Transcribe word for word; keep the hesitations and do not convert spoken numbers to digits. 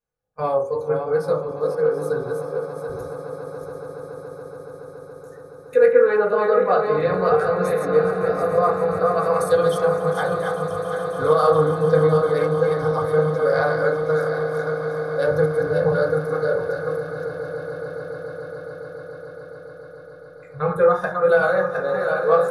اه، فترة كويسة، فترة لذيذة للناس. كده كده هنا تقعد أربع أيام ولا خمس أيام، أربع أربع خمس أيام مش هتاخد حاجة يعني. اللي هو أول يوم وتاني يوم تاني يوم تاني يوم حرفيا بتبقى قاعد قادر تنام وقادر تبدأ. أنا ممكن أروح أعملها عليها